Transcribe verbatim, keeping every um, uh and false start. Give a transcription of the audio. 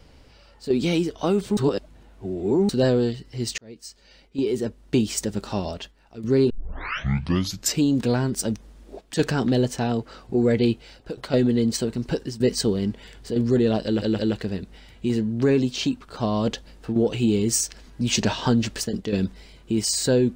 So yeah, he's overall. So there are his traits. He is a beast of a card. I really there's a team glance. I took out Militao already, put Coman in so I can put this Witsel in. So I really like the look, the look of him. He's a really cheap card for what he is. You should one hundred percent do him. He is so